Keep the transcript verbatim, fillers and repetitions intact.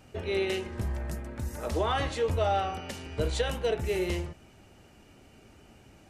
के भगवान शिव का दर्शन करके